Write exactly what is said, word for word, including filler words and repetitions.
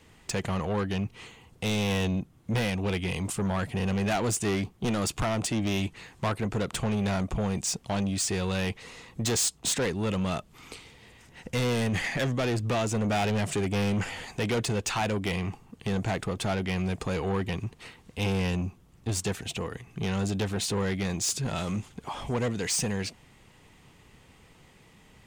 take on Oregon, and man, what a game for Markkanen. I mean, that was the, you know, it's prime T V. Markkanen put up twenty-nine points on U C L A, just straight lit them up. And everybody was buzzing about him after the game. They go to the title game, in the Pac twelve title game, they play Oregon, and it was a different story. You know, it was a different story against um, whatever their center's